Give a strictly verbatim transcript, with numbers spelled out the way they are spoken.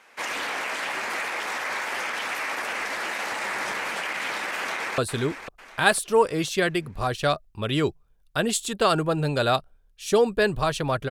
వాసులు Austro Asiatic భాష మరియు అనిశ్చిత అనుబంధం గల షోమ్పెన్ భాష మాట్లాడు.